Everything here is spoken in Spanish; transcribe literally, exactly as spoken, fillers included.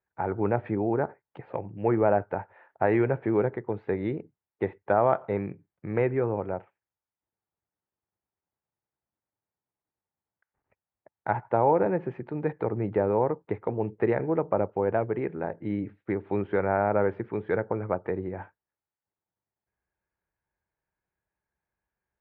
algunas figuras que son muy baratas. Hay una figura que conseguí que estaba en medio dólar. Hasta ahora necesito un destornillador que es como un triángulo para poder abrirla y fu- funcionar, a ver si funciona con las baterías.